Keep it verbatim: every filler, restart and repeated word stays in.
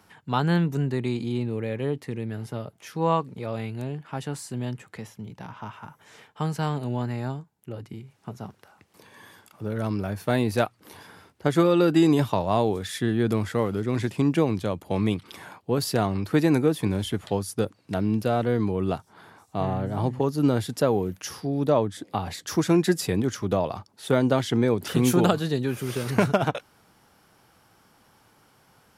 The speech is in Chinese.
많은 분들이 이 노래를 들으면서 추억 여행을 하셨으면 좋겠습니다. 하하. 항상 응원해요. 러디. 감사합니다. 好的，让我们来翻译一下。他说：乐迪你好啊，我是悦动首尔的忠实听众，叫朴敏。我想推荐的歌曲呢是婆子的남자를 몰라。啊，然后婆子呢是在我出道之啊出生之前就出道了，虽然当时没有听过。出道之前就出生。